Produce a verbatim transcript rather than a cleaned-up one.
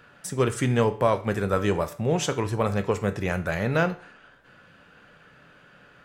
Στην κορυφή είναι ο ΠΑΟΚ με τριάντα δύο βαθμούς, ακολουθεί ο Παναθηναϊκός με τριάντα ένα.